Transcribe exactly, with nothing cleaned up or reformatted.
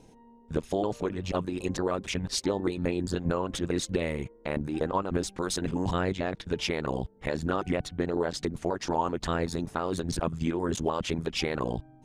The full footage of the interruption still remains unknown to this day, and the anonymous person who hijacked the channel has not yet been arrested for traumatizing thousands of viewers watching the channel.